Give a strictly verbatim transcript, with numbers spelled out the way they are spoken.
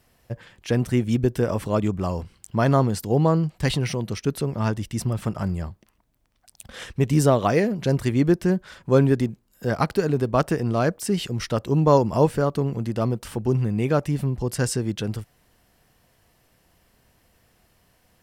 Gentry wie bitte auf Radio Blau. Mein Name ist Roman, technische Unterstützung erhalte ich diesmal von Anja. Mit dieser Reihe, Gentry wie bitte, wollen wir die äh, aktuelle Debatte in Leipzig um Stadtumbau, um Aufwertung und die damit verbundenen negativen Prozesse wie Gentrifizierung